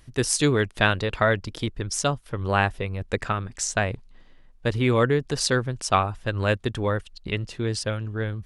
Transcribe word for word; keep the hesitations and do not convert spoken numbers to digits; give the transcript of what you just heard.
The steward found it hard to keep himself from laughing at the comic sight, but he ordered the servants off and led the dwarf into his own room.